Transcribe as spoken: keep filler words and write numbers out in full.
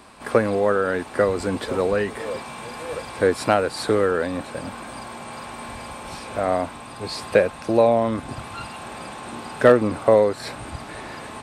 Clean water, it goes into the lake. So it's not a sewer or anything. So it's that long garden hose